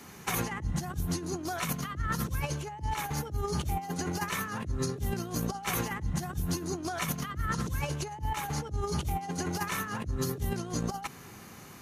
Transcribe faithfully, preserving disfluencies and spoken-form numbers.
That talk too much, I wake up. Who cares about little boys that talk too much? I wake up. Who cares about little boys?